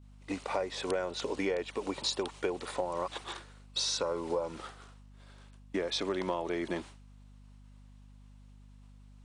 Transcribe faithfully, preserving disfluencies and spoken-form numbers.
pace around sort of the edge, but we can still build the fire up. So um, yeah, it's a really mild evening.